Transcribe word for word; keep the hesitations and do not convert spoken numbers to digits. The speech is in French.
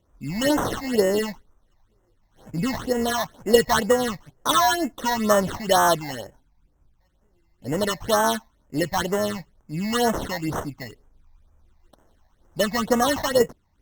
musculeux, doucement, le pardon incommensurable. Et numéro trois, le pardon non sollicité. Donc on commence avec